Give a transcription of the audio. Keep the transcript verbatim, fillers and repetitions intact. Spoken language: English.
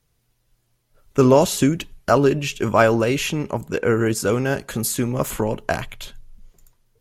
The lawsuit alleged a violation of the Arizona Consumer Fraud Act.